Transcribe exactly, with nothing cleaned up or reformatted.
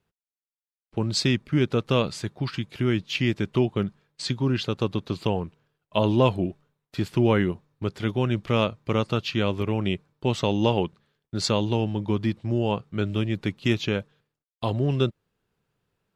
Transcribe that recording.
Po nëse i pyet ata se kush i krijoi qiejt e tokën, sigurisht ata do të thonë, Allahu, ti thuaju, më tregoni pra për ata që i adhuroni posa Allahut, nëse Allahu më godit mua me ndonjë të keqe, a mundën